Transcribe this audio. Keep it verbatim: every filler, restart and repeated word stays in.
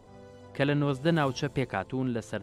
کە لە نۆزدە ناوچە پێکهاتوون لەسەر